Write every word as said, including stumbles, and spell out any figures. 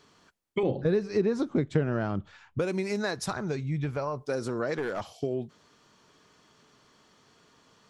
Cool. It is. It is a quick turnaround. But I mean, in that time, though, you developed as a writer a whole